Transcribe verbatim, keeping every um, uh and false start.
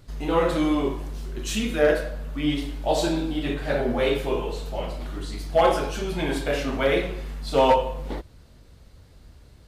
In order to achieve that, we also need to have a way for those points, because these points are chosen in a special way. So